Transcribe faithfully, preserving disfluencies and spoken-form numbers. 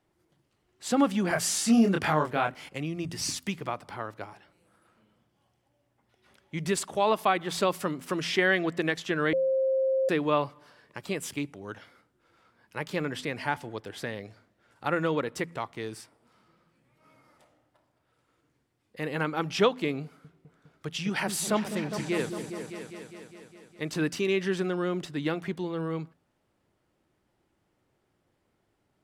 Some of you have seen the power of God, and you need to speak about the power of God. You disqualified yourself from, from sharing with the next generation. Say, well, I can't skateboard, and I can't understand half of what they're saying. I don't know what a TikTok is. And, and I'm, I'm joking, but you have something to give. And to the teenagers in the room, to the young people in the room,